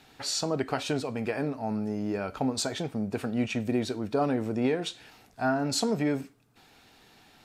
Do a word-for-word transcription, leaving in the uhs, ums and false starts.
Some of the questions I've been getting on the uh, comment section from different YouTube videos that we've done over the years, and some of you have